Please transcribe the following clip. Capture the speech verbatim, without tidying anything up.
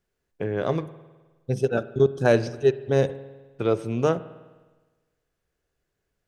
Ee, ama mesela bu tercih etme sırasında